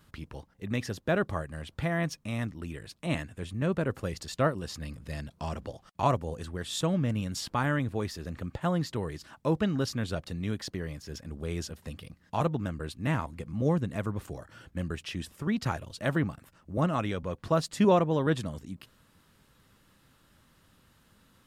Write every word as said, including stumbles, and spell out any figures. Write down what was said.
people. It makes us better partners, parents, and leaders. And there's no better place to start listening than Audible. Audible is where so many inspiring voices and compelling stories open listeners up to new experiences and ways of thinking. Audible members now get more than ever before. Members choose three titles every month, one audiobook plus two Audible originals that you can